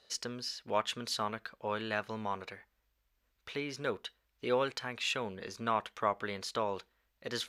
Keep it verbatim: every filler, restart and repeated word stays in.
Systems Watchman Sonic oil level monitor. Please note, the oil tank shown is not properly installed. It is